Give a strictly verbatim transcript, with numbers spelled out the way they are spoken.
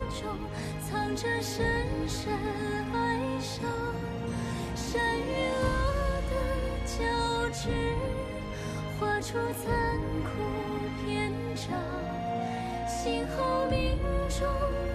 藏着深深哀伤，善与恶的交织，画出残酷篇章。幸好命中